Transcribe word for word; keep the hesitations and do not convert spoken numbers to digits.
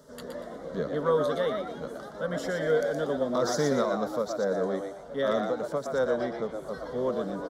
Yeah. He rose again. Yeah. Let me show you another one. I've seen that on the first day of the week. Yeah. Um, but the first day of the week of, of boarding